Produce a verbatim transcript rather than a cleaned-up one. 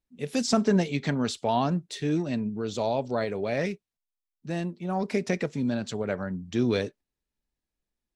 If it's something that you can respond to and resolve right away, then, you know, okay, take a few minutes or whatever and do it.